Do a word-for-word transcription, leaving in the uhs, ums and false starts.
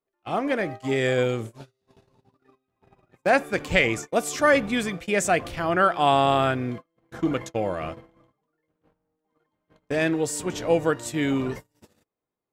I'm gonna give... If that's the case, let's try using P S I counter on Kumatora. Then we'll switch over to